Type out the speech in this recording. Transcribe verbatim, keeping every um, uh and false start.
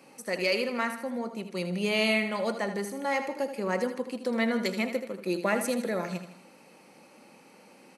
gustaría ir más como tipo invierno o tal vez una época que vaya un poquito menos de gente porque igual siempre va gente.